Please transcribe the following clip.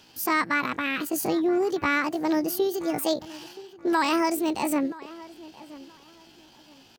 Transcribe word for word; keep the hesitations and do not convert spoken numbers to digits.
så var der bare, altså så judede de bare, og det var noget af det sygeste, de havde set. Hvor jeg havde det sådan lidt, altså...